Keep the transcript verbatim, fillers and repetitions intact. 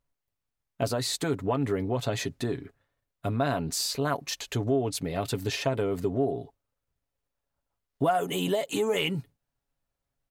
As I stood wondering what I should do, a man slouched towards me out of the shadow of the wall. "Won't he let you in?"